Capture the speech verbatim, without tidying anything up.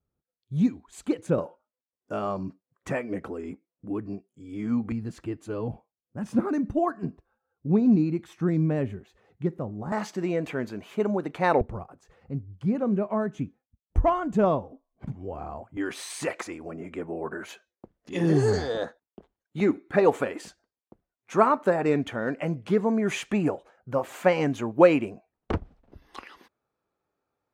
You, schizo. Um, technically, wouldn't you be the schizo? That's not important. We need extreme measures. Get the last of the interns and hit them with the cattle prods. And get them to Archie. Pronto! Wow, you're sexy when you give orders. Ugh. You, paleface. Drop that intern and give them your spiel. The fans are waiting.